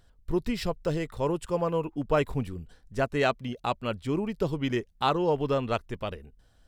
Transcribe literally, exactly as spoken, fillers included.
প্রতি সপ্তাহে খরচ কমানোর উপায় খুঁজুন, যাতে আপনি আপনার জরুরি তহবিলে আরও অবদান রাখতে পারেন।